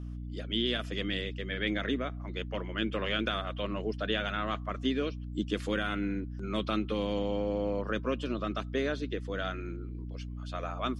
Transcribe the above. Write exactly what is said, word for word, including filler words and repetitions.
y a mí hace que me, que me venga arriba, aunque por momentos, lógicamente, a, a todos nos gustaría ganar más partidos y que fueran no tantos reproches, no tantas pegas y que fueran pues más al avance.